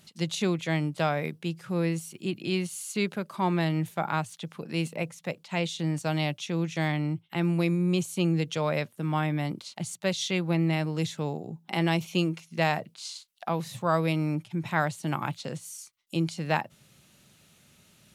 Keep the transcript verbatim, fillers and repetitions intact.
the children, though, because it is super common for us to put these expectations on our children and we're missing the joy of the moment, especially when they're little. And I think that I'll throw in comparisonitis into that.